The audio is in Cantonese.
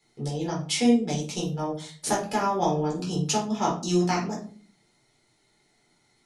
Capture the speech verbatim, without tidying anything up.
美林邨美田路佛教黃允田中學要搭乜？